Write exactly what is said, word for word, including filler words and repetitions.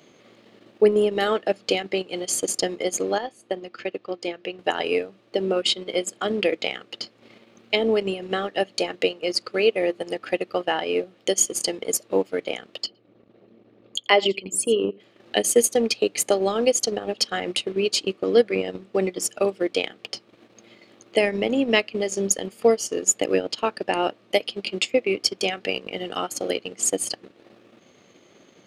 When the amount of damping in a system is less than the critical damping value, the motion is underdamped. And when the amount of damping is greater than the critical value, the system is overdamped. As you can see, a system takes the longest amount of time to reach equilibrium when it is overdamped. There are many mechanisms and forces that we will talk about that can contribute to damping in an oscillating system.